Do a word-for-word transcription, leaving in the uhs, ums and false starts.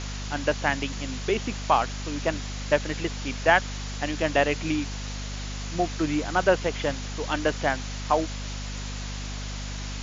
understanding in basic parts, so you can definitely skip that and you can directly move to the another section to understand how